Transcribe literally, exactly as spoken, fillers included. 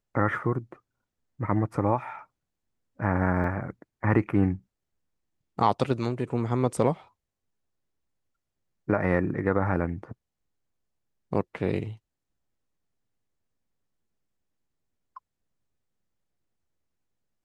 راشفورد، محمد صلاح، آه هاري كين. اعتقد ممكن يكون محمد صلاح. لا، هي الإجابة هالاند. اوكي.